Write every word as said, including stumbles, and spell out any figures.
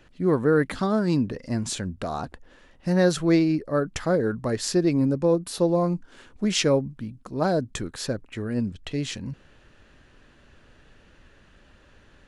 "You are very kind," answered Dot, "and as we are tired by sitting in the boat so long, we shall be glad to accept your invitation."